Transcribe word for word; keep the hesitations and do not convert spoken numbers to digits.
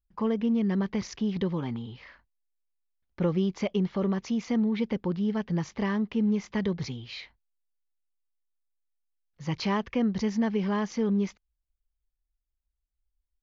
kolegyně na mateřských dovolených. Pro více informací se můžete podívat na stránky města Dobříš. Začátkem března vyhlásil město